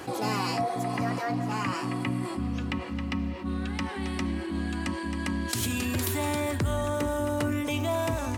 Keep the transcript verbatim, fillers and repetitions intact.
She's a gold digger,